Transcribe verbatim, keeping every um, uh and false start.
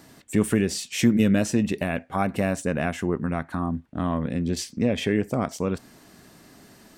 feel free to shoot me a message at podcast at asher whitmer dot com um, and just, yeah, share your thoughts. Let us